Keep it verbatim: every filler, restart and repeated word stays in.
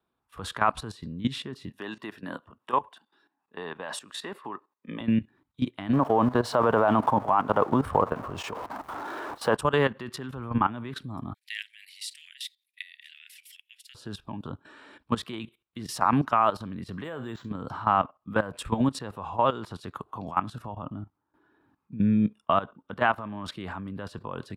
få skabt sig sin niche, sit veldefinerede produkt, øh, være succesfuld, men i anden runde, så vil der være nogle konkurrenter, der udfordrer den position. Så jeg tror, det her det er et tilfælde for mange af virksomhederne. Det er, at man historisk, eller i hvert fald fra opstartstidspunktet, måske ikke i samme grad som en etableret virksomhed, har været tvunget til at forholde sig til konkurrenceforholdene. Mm, og, og derfor måske har mindre tilbøjeligt til